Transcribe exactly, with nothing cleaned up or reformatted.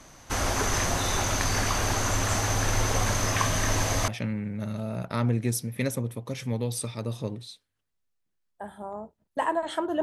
عشان آه، اعمل جسم. في ناس ما بتفكرش في موضوع الصحة ده خالص. اها. لا انا الحمد لله